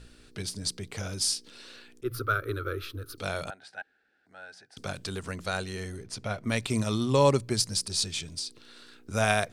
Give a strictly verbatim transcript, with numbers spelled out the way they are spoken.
business because it's about innovation, it's about understanding customers, it's about delivering value, it's about making a lot of business decisions that